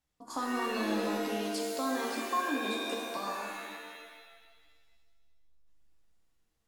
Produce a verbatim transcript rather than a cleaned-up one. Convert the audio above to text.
가면은 어디 집단에 속하는 게 좋겠다.